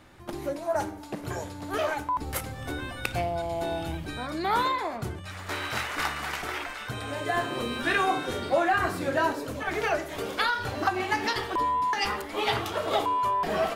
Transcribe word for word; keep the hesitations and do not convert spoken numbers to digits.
Señora. Eh... ¡Mamá! Pero, Horacio, Horacio. ¡Ah! ¡A mí en la cara!